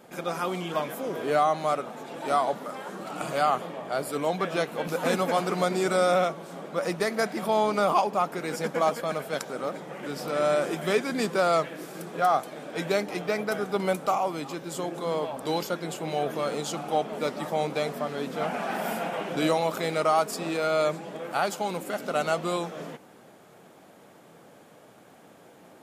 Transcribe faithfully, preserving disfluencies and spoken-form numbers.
Dat hou je niet lang vol. Ja, maar ja, op, ja, hij is een lumberjack op de een of andere manier. Uh, ik denk dat hij gewoon een houthakker is in plaats van een vechter, hoor. Dus uh, ik weet het niet. Uh, ja, ik denk, ik denk dat het een mentaal, weet je. Het is ook uh, doorzettingsvermogen in zijn kop. Dat hij gewoon denkt van, weet je, de jonge generatie. Uh, hij is gewoon een vechter en hij wil